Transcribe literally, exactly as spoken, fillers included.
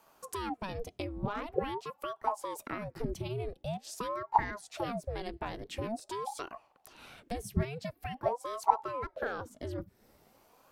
Standband, a wide range of frequencies are contained in each single pulse transmitted by the transducer. This range of frequencies within the pulse is